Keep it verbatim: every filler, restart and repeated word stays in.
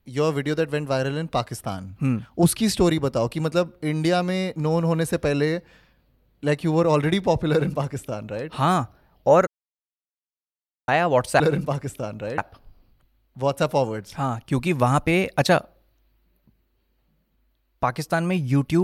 Your video that went viral इन पाकिस्तान, उसकी story बताओ कि मतलब इंडिया में नोन होने से पहले like you were already popular in Pakistan, right? हाँ, और आया व्हाट्सएप इन पाकिस्तान, राइट? व्हाट्सएप फॉरवर्ड्स, हाँ, क्योंकि वहाँ पे अच्छा पाकिस्तान में यूट्यूब